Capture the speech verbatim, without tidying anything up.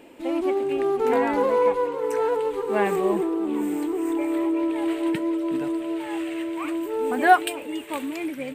Bago. Ito. Ito.